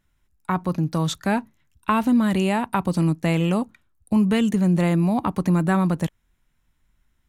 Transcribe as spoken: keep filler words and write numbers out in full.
Από την Τόσκα, Άβε Μαρία από τον Οτέλο, Un bel ti vendremo από τη Μαντάμα Μπατερ.